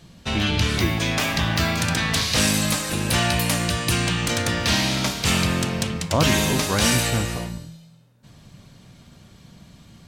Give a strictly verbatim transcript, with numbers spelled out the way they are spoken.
Audio Brand Central.